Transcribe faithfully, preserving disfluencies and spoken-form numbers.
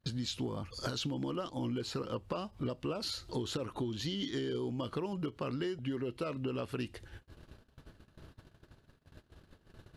d'histoire. À ce moment-là, on ne laissera pas la place au Sarkozy et au Macron de parler du retard de l'Afrique.